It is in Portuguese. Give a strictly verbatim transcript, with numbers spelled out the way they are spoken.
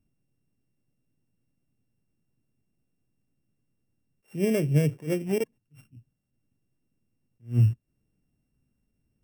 Sim, mas é escolha boa. Hum.